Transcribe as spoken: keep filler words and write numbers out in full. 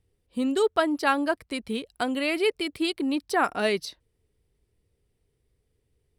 हिन्दू पञ्चाङ्गक तिथि अङ्ग्रेजी तिथिक निचाँ अछि।